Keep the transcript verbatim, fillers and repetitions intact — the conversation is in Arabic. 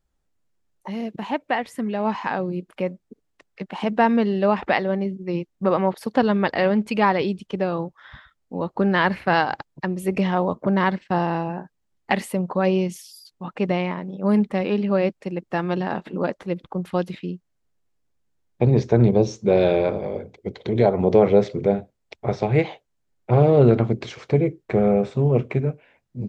أه بحب ارسم لوح قوي بجد. بحب اعمل لوح بالوان الزيت، ببقى مبسوطه لما الالوان تيجي على ايدي كده و... واكون عارفه امزجها، واكون عارفه ارسم كويس وكده يعني. وانت ايه الهوايات اللي بتعملها في الوقت اللي بتكون فاضي فيه؟ استني استني بس ده، انت كنت بتقولي على موضوع الرسم ده؟ اه صحيح. اه ده انا كنت شفت لك آه، صور كده.